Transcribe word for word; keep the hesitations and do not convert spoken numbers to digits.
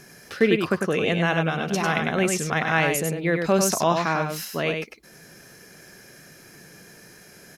pretty, pretty quickly, quickly in that, that amount of time, time at, at least in my eyes. And, and your posts all have like